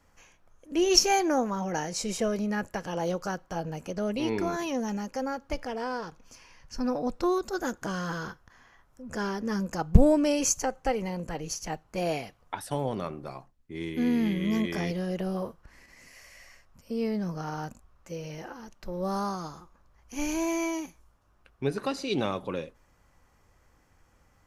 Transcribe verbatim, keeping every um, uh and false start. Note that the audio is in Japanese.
リー・シェンロンはほら首相になったからよかったんだけど、リー・クワンユーが亡くなってから、うん、その弟だかがなんか亡命しちゃったりなんたりしちゃって、あ、そうなんだ。へー、うん、なんかいろいろっていうのがあって、あとはえー、難しいなこれ。